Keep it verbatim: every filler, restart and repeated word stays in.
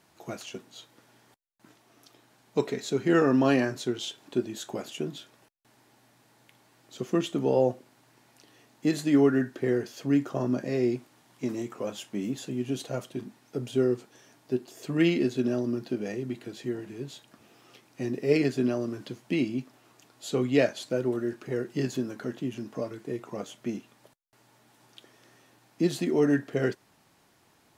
questions. Okay, so here are my answers to these questions. So first of all, is the ordered pair three comma A in A cross B? So you just have to observe that three is an element of A, because here it is, and A is an element of B, so yes, that ordered pair is in the Cartesian product A cross B. Is the ordered pair